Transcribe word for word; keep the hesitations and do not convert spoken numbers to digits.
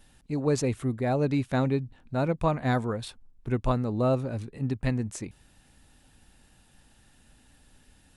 It was a frugality founded not upon avarice, but upon the love of independency.